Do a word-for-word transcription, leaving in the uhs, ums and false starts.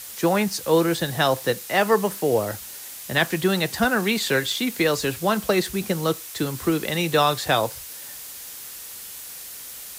joints, odors, and health than ever before. And after doing a ton of research, she feels there's one place we can look to improve any dog's health.